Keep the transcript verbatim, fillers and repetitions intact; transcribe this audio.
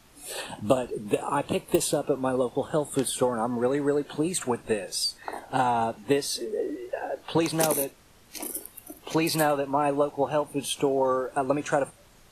But th- I picked this up at my local health food store, and I'm really, really pleased with this. Uh, this, uh, please know that, please know that my local health food store. Uh, let me try to